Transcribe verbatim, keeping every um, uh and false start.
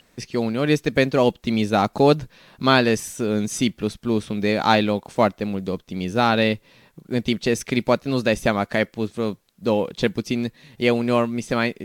eu uneori este pentru a optimiza cod, mai ales în C plus plus, unde ai loc foarte mult de optimizare, în timp ce scrii poate nu-ți dai seama că ai pus vreo două, cel puțin eu uneori mi se mai,